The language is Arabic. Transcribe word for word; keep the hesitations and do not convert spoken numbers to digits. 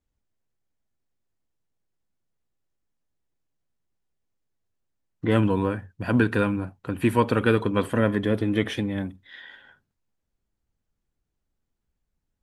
جامد والله، بحب الكلام ده. كان في فترة كده كنت بتفرج على فيديوهات انجكشن يعني.